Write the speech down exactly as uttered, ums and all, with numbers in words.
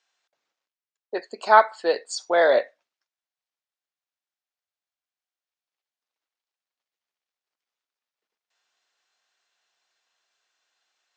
If the cap fits, wear it.